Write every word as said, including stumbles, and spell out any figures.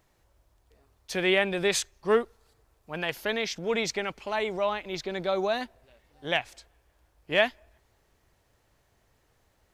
to the end of this group. When they're finished, Woody's going to play right and he's going to go where? Left. Left. Yeah?